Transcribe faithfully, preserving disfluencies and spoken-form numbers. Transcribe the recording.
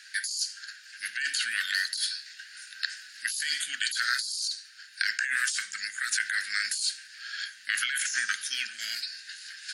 It's, we've been through a lot. We've seen coup d'etats and periods of democratic governance. We've lived through the Cold War.